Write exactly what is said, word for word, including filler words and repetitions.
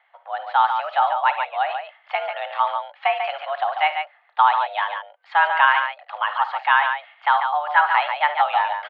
援助小組委員會正聯同非政府組織、代言人、商界同埋學術界就澳洲喺印度洋